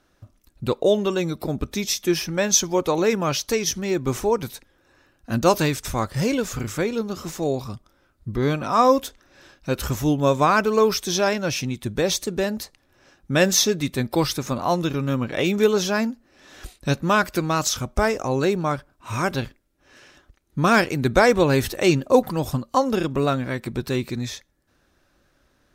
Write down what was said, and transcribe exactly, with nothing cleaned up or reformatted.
De onderlinge competitie tussen mensen wordt alleen maar steeds meer bevorderd. En dat heeft vaak hele vervelende gevolgen. Burn-out, het gevoel maar waardeloos te zijn als je niet de beste bent, mensen die ten koste van anderen nummer één willen zijn. Het maakt de maatschappij alleen maar harder. Maar in de Bijbel heeft één ook nog een andere belangrijke betekenis.